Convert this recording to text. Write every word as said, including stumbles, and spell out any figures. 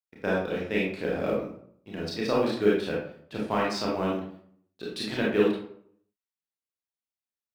that I think um, you know it's it's always good to to find someone to, to kind of build